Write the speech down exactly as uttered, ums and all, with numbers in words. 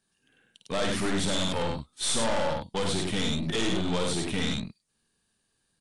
Like, for example, Saul was a king, David was a king.